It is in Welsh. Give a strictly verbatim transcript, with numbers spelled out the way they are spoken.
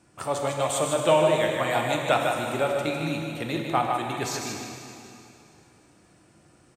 Achos mae'n noson nadolig ac mae angen dathlu gyda'r teulu cyn i'r plant fynd i gysgu.